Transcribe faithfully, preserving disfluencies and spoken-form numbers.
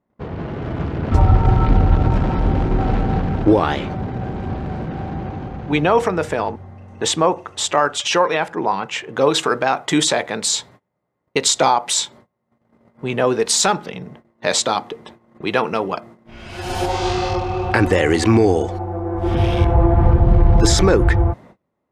Why? We know from the film, the smoke starts shortly after launch, it goes for about two seconds, it stops. We know that something has stopped it. We don't know what. And there is more. The smoke